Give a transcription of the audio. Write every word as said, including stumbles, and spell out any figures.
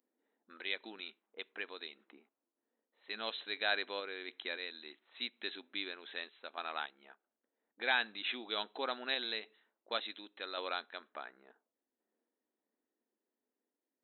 mbriacuni e prepotenti. Se nostre care povere vecchiarelle zitte subivano senza fanalagna, grandi, ciughe o ancora monelle, quasi tutte a lavorare in campagna.